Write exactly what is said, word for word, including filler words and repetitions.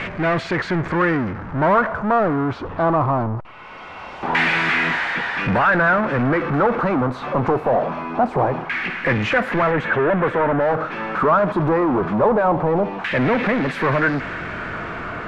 Now six and three. Mark Myers, Anaheim. Buy now and make no payments until fall. That's right. At Jeff Wiley's Columbus Auto Mall, drive today with no down payment and no payments for one hundred